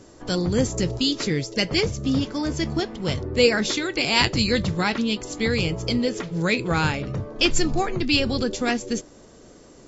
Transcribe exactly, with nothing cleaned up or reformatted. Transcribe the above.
The list of features that this vehicle is equipped with. They are sure to add to your driving experience in this great ride. It's important to be able to trust the